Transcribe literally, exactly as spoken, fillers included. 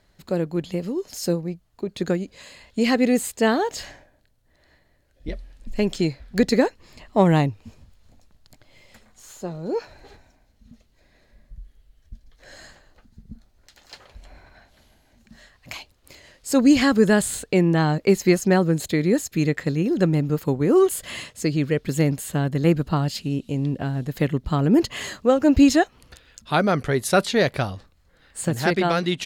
We've got a good level, so we're good to go. You, you happy to start? Yep. Thank you. Good to go? All right. So, okay. So we have with us in uh, S B S Melbourne studios Peter Khalil, the member for Wills. So he represents uh, the Labour Party in uh, the Federal Parliament. Welcome, Peter. Hi, Manpreet. Sat Sri Akal. Sat Sri Akal. Happy Bandi